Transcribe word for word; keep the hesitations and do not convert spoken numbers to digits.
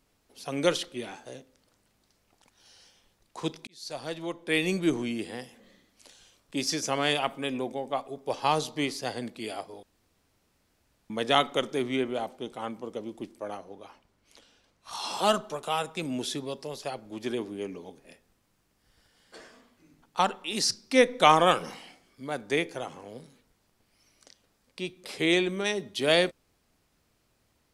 संघर्ष किया है, खुद की सहज वो ट्रेनिंग भी हुई है, किसी समय आपने लोगों का उपहास भी सहन किया हो, मजाक करते हुए भी आपके कान पर कभी कुछ पड़ा होगा। हर प्रकार की मुसीबतों से आप गुजरे हुए लोग हैं और इसके कारण मैं देख रहा हूं कि खेल में जय